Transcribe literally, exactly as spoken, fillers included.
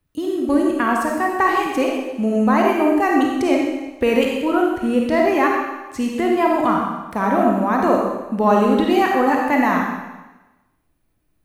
ᱤᱧ ᱵᱟᱹᱧ ᱟᱸᱥ ᱟᱠᱟᱱ ᱛᱟᱦᱮᱸ ᱡᱮ ᱢᱩᱢᱵᱟᱭ ᱨᱮ ᱱᱚᱝᱠᱟᱱ ᱢᱤᱫᱴᱟᱝ ᱯᱮᱨᱮᱡ ᱯᱩᱨᱚᱱ ᱛᱷᱤᱭᱮᱴᱟᱨ ᱨᱮᱭᱟᱜ ᱪᱤᱛᱟᱹᱨ ᱧᱟᱢᱚᱜᱼᱟ ᱠᱟᱨᱚᱱ ᱱᱚᱶᱟ ᱫᱚ ᱵᱚᱞᱤᱣᱩᱰ ᱨᱮᱭᱟᱜ ᱚᱲᱟᱜ ᱠᱟᱱᱟ ᱾